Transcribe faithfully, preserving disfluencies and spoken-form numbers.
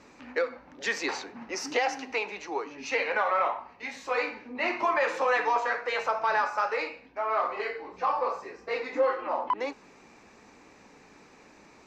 Eu... Diz isso. Esquece que tem vídeo hoje. Chega, não, não, não. Isso aí, nem começou o negócio, já tem essa palhaçada aí. Não, não, não, me recuso. Tchau pra vocês. Tem vídeo hoje, não. Nem...